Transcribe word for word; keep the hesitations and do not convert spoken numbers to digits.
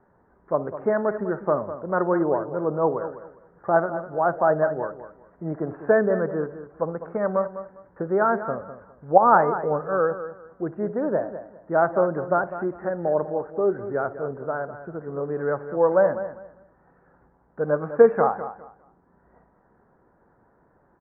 from the camera to your phone, no matter where you are, middle of nowhere, private Wi-Fi network, and you can send images from the camera to the iPhone. Why on earth would you do that? The iPhone does not shoot ten multiple exposures. The iPhone does not have a six hundred millimeter f four lens. Doesn't have a fisheye.